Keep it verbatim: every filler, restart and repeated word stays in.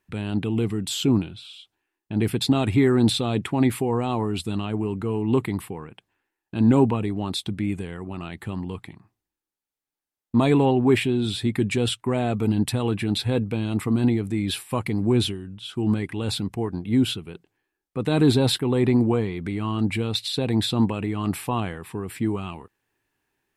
band delivered soonest, and if it's not here inside twenty-four hours, then I will go looking for it, and nobody wants to be there when I come looking. Mahlul wishes he could just grab an intelligence headband from any of these fucking wizards who'll make less important use of it, but that is escalating way beyond just setting somebody on fire for a few hours.